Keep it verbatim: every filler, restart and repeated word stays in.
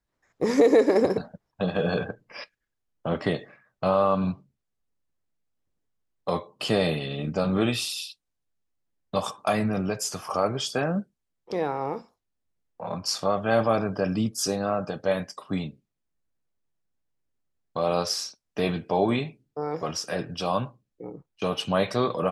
Okay. Ähm, okay, dann würde ich noch eine letzte Frage stellen. Ja. Und zwar, wer war denn der Leadsänger der Band Queen? War das David Bowie? War Äh, das Elton John, George Michael oder